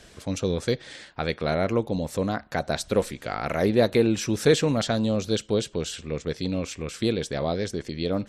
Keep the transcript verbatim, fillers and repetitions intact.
Alfonso doce a declararlo como zona catastrófica. A raíz de aquel suceso, unos años después, pues los vecinos, los fieles de Abades, decidieron